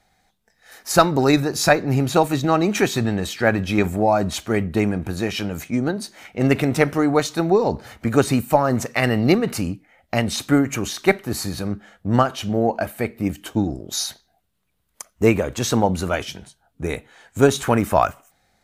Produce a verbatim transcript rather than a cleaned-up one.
Some believe that Satan himself is not interested in a strategy of widespread demon possession of humans in the contemporary Western world, because he finds anonymity and spiritual skepticism much more effective tools. There you go, just some observations there. Verse twenty-five.